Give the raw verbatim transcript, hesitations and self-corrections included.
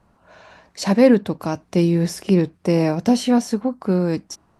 喋るとかっていうスキルって、私はすごく